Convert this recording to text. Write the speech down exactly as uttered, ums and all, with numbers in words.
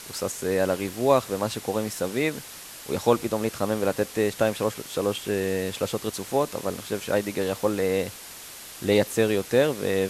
מבוסס על הריווח ומה שקורה מסביב. הוא יכול פתאום להתחמם ולתת שתיים שלוש שלשות רצופות, אבל אני חושב שאיידיגר יכול לייצר יותר,